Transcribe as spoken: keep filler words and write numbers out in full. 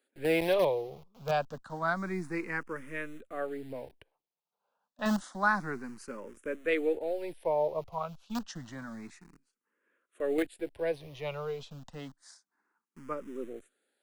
they know that the calamities they apprehend are remote, and flatter themselves that they will only fall upon future generations, for which the present generation takes but little